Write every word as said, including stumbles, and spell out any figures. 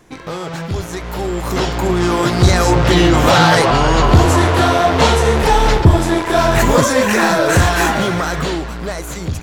Muzyku chrupuju, nie ubywaj. Muzyka, muzyka, muzyka, muzyka. Nie magu, nice.